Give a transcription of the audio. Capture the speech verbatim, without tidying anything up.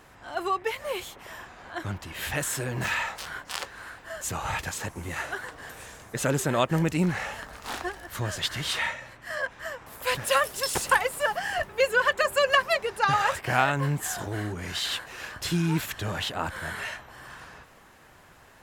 Wo bin ich? Und die Fesseln. So, das hätten wir. Ist alles in Ordnung mit ihm? Vorsichtig. Verdammte Scheiße! Wieso hat das so lange gedauert? Ganz ruhig. Tief durchatmen.